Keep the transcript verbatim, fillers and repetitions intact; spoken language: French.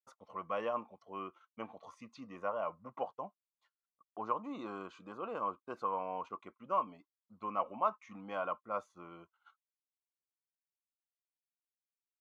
contre le Bayern, contre même contre City, des arrêts à bout portant. Aujourd'hui, heu, je suis désolé, hein, peut-être ça va en choquer plus d'un, mais Donnarumma, tu le mets à la place, heu